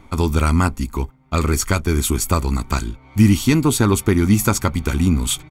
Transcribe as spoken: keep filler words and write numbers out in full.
dramático al rescate de su estado natal. Dirigiéndose a los periodistas capitalinos,